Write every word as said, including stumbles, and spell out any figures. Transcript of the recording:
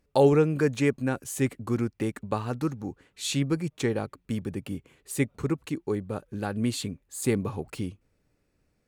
ꯑꯧꯔꯪꯒꯖꯦꯕꯅ ꯁꯤꯈ ꯒꯨꯔꯨ tag ꯕꯍꯥꯗꯨꯔꯕꯨ ꯁꯤꯕꯒꯤ ꯆꯩꯔꯥꯛ ꯄꯤꯕꯗꯒꯤ ꯁꯤꯈ ꯐꯨꯔꯨꯞꯀꯤ ꯑꯣꯏꯕ ꯂꯥꯟꯃꯤꯁꯤꯡ ꯁꯦꯝꯕ ꯍꯧꯈꯤ꯫